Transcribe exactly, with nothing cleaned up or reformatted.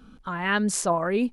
I am sorry.